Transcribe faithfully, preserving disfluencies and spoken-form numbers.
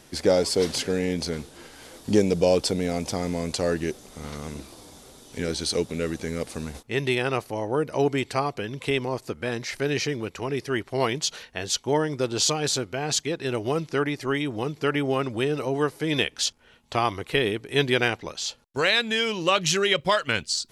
These guys set screens and getting the ball to me on time, on target. Um, You know, it's just opened everything up for me. Indiana forward Obi Toppin came off the bench, finishing with twenty-three points and scoring the decisive basket in a one thirty-three one thirty-one win over Phoenix. Tom McCabe, Indianapolis. Brand new luxury apartments.